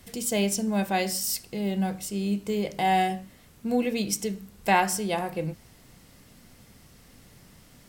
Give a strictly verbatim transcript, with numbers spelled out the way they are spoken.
De satan, må jeg faktisk øh, nok sige. Det er muligvis det værste, jeg har gennem.